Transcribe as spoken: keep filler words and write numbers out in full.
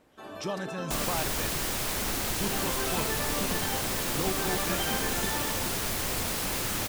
Jonathan Sparven, Tutto Sport, Loco Cricket.